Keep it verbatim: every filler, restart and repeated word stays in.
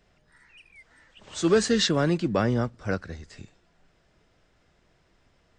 सुबह से शिवानी की बाईं आंख फड़क रही थी।